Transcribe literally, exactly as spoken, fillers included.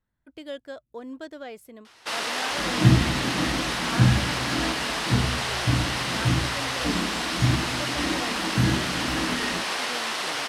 കുട്ടികൾക്ക് ഒൻപത് വയസ്സിനും പതിനാറ് വയസ്സിനും ഇടയിൽ ആർത്തവ ചികിത്സ നൽകുന്നതിന് നാൽപ്പത്തഞ്ച് വയസ്സിനുള്ളിൽ അവരെ രജിസ്റ്റർ ചെയ്യുകയും ചെയ്യും.